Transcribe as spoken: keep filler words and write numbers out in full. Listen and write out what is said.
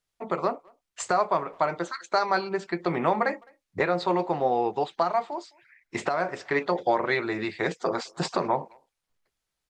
perdón. Estaba, para, para empezar, estaba mal escrito mi nombre, eran solo como dos párrafos, y estaba escrito horrible, y dije, esto, esto, esto no.